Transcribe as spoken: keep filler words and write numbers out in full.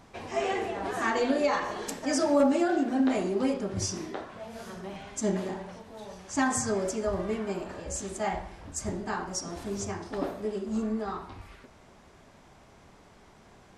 哈利路亚！就是我没有你们每一位都不行，真的。上次我记得我妹妹也是在晨祷的时候分享过那个音哦，